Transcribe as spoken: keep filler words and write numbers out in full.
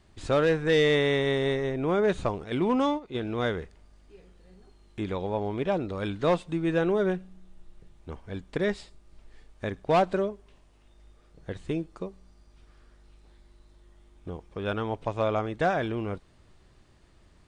Divisores de nueve son el uno y el nueve. Y el tres, ¿no? Y luego vamos mirando. El dos divide a nueve. No, el tres, el cuatro, el cinco. No, pues ya no hemos pasado de la mitad. El uno, el